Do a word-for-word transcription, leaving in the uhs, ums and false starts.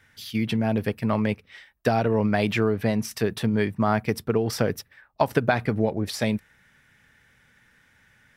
huge amount of economic data or major events to, to move markets, but also it's off the back of what we've seen